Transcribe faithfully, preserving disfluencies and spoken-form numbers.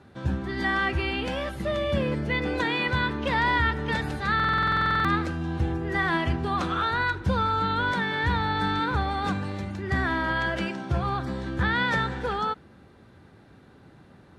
Lagi isipin may makakasama. Narito ako, narito ako.